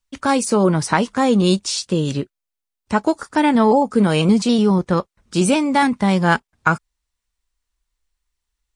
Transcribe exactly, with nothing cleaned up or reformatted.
階層の最下位に位置している。他国からの多くの エヌジーオー と慈善団体が